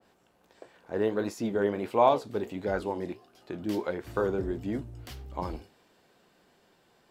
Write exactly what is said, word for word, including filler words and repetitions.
I didn't really see very many flaws, but if you guys want me to, to do a further review on